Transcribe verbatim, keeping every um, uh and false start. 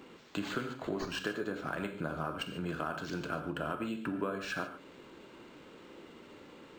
Die fünf großen Städte der Vereinigten Arabischen Emirate sind Abu Dhabi, Dubai, Sharm